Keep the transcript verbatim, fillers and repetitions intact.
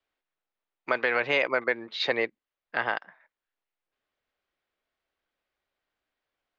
มันเป็นประเทศ มันเป็นชนิด อะฮะ